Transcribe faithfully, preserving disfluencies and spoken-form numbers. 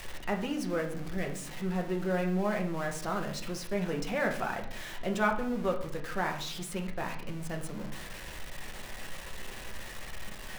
At these words, the prince, who had been growing more and more astonished, was fairly terrified, and dropping the book with a crash, he sank back insensible.